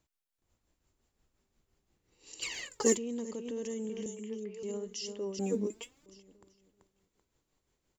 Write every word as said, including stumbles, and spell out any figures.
карина которая не любит делать что нибудь